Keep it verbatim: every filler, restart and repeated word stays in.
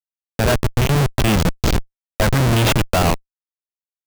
that at the name of Jesus, every knee shall bow,